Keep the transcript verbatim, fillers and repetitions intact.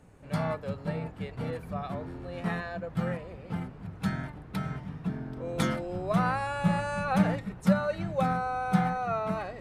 Another Lincoln if I only had a brain. Oh, I